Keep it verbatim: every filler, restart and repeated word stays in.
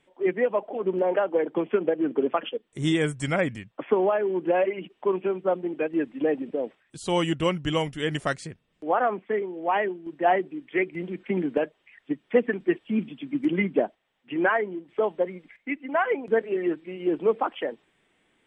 Have you ever called Mnangagwa and confirmed that he has got a faction? He has denied it. So why would I confirm something that he has denied himself? So you don't belong to any faction? What I'm saying, why would I be dragged into things that the person perceived to be the leader, denying himself that he, he's denying that he has, he has no faction?